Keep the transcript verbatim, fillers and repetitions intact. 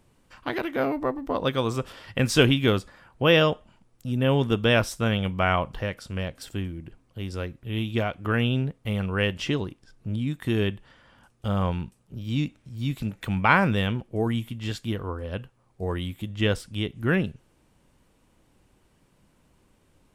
I gotta go, blah, blah, blah, like all this stuff. And so he goes, well, you know the best thing about Tex-Mex food? He's like, you got green and red chilies. You could, um, you you can combine them, or you could just get red, or you could just get green.